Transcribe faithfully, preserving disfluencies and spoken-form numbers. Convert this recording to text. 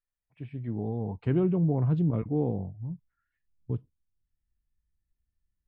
주식이고 개별 종목은 하지 말고 어? 뭐